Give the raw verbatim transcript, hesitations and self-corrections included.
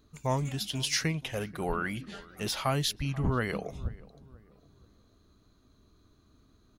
Long-distance train category is high-speed rail.